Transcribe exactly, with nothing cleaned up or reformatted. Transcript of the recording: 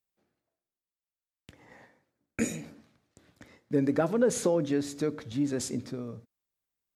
Then the governor's soldiers took Jesus into